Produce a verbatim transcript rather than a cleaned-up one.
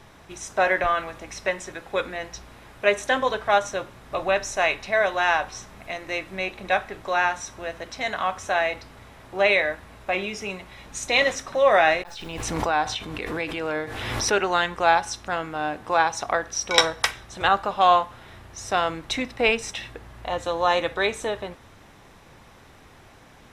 be sputtered on with expensive equipment. But I stumbled across a, a website, Terra Labs, and they've made conductive glass with a tin oxide layer by using stannous chloride. You need some glass. You can get regular soda lime glass from a glass art store, some alcohol, some toothpaste as a light abrasive, and